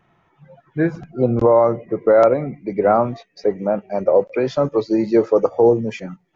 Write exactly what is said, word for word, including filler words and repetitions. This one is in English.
This involved preparing the ground segment and the operational procedure for the whole mission.